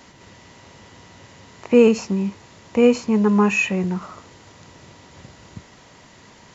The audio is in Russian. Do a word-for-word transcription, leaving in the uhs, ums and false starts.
песни песни на машинах